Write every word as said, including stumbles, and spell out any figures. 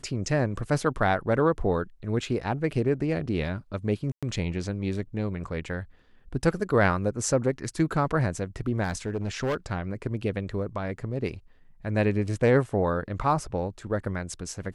nineteen ten, Professor Pratt read a report in which he advocated the idea of making some changes in music nomenclature, but took the ground that the subject is too comprehensive to be mastered in the short time that can be given to it by a committee, and that it is therefore impossible to recommend specific